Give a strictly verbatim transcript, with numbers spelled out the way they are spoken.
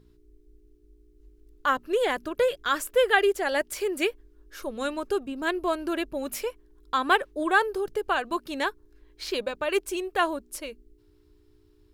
আপনি এতটাই আস্তে গাড়ি চালাচ্ছেন যে সময়মতো বিমানবন্দরে পৌঁছে আমার উড়ান ধরতে পারব কিনা সে ব্যাপারে চিন্তা হচ্ছে।